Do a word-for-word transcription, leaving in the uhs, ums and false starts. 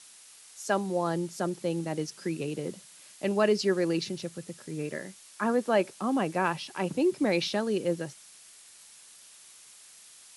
someone, something that is created? And what is your relationship with the creator? I was like, oh my gosh, I think Mary Shelley is a